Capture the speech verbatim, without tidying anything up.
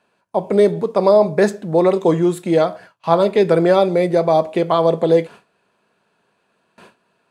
अपने तमाम best bowler को यूज़ किया। हालांकि दरमियान में जब आपके पावर प्ले